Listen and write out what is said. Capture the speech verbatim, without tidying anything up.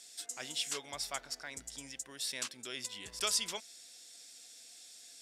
a gente viu algumas facas caindo quinze por cento em dois dias. Então assim, vamos...